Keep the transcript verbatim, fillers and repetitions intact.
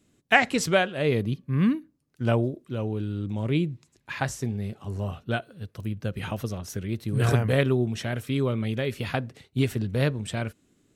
اعكس بقى الآية دي. لو لو المريض حس ان الله لا الطبيب ده بيحافظ على سريتي وياخد نعم. باله ومش عارف ايه، ولما يلاقي في حد يقفل الباب ومش عارف